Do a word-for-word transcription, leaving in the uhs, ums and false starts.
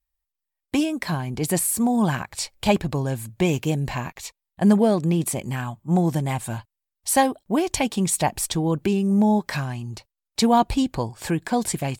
Being kind is a small act capable of big impact, and the world needs it now more than ever. So we're taking steps toward being more kind to our people through cultivating